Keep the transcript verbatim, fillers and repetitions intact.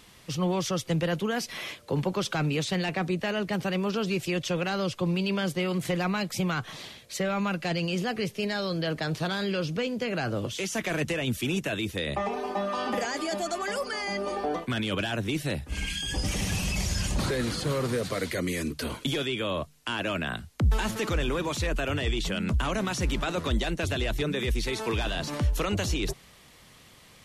nubosos, temperaturas con pocos cambios. En la capital alcanzaremos los dieciocho grados, con mínimas de once. La máxima se va a marcar en Isla Cristina, donde alcanzarán los veinte grados. Esa carretera infinita, dice. Radio a todo volumen. Maniobrar, dice. Sensor de aparcamiento. Yo digo, Arona. Hazte con el nuevo SEAT Arona Edition, ahora más equipado con llantas de aleación de dieciséis pulgadas, Front Assist,